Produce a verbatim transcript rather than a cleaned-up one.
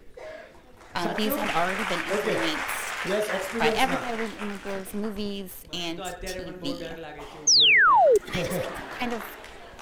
Um, these had already been influenced yes, by everybody in those movies and T V. Kind of